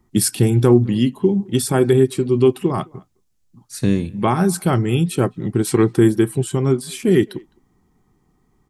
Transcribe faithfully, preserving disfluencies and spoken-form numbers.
esquenta o bico e sai derretido do outro lado. Sei. Basicamente, a impressora três D funciona desse jeito.